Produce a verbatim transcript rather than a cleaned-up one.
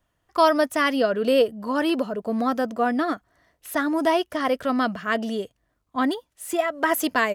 कर्मचारीहरूले गरिबहरूको मद्दत गर्न सामुदायिक कार्यक्रममा भाग लिए अनि स्याबासी पाए।